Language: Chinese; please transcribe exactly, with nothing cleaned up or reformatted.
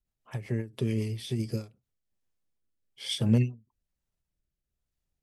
还是对是一个什么样？